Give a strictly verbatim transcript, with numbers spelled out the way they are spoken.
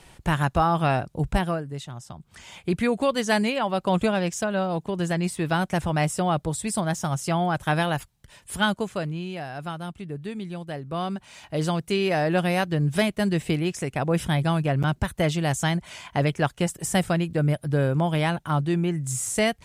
par rapport euh, aux paroles des chansons. Et puis, au cours des années, on va conclure avec ça, là, au cours des années suivantes, la formation a poursuivi son ascension à travers la francophonie, euh, vendant plus de deux millions d'albums. Ils ont été euh, lauréats d'une vingtaine de Félix. Les Cowboys Fringants ont également partagé la scène avec l'Orchestre symphonique de, de Montréal en deux mille dix-sept.